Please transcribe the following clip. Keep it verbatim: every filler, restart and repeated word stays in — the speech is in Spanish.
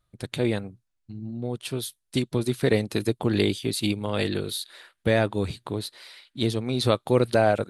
Cuenta que habían muchos tipos diferentes de colegios y modelos pedagógicos y eso me hizo acordar